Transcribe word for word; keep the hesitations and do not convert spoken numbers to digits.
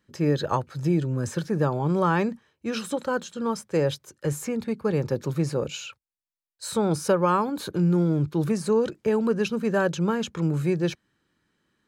ter, ao pedir, uma certidão online e os resultados do nosso teste a cento e quarenta televisores. Som surround num televisor é uma das novidades mais promovidas